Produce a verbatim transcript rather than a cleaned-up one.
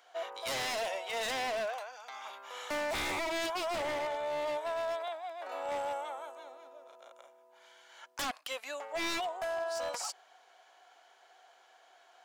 Yeah, yeah. I'd give you roses.